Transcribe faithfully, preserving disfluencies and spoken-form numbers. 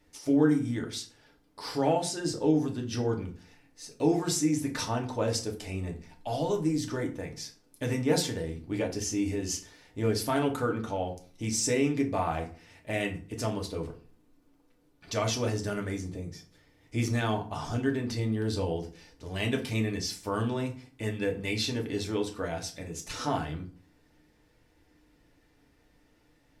forty years, crosses over the Jordan, oversees the conquest of Canaan, all of these great things. And then yesterday, we got to see his, you know, his final curtain call. He's saying goodbye, and it's almost over. Joshua has done amazing things. He's now one hundred ten years old. The land of Canaan is firmly in the nation of Israel's grasp, and it's time